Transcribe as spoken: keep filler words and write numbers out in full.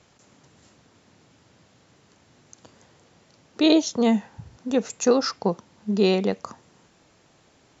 песня девчушку гелик